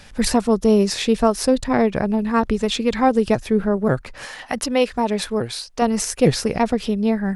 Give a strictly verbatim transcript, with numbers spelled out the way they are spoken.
For several days, she felt so tired and unhappy that she could hardly get through her work, and to make matters worse, Dennis scarcely ever came near her.